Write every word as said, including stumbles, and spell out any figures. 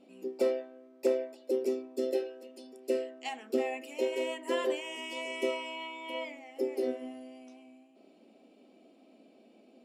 An American honey.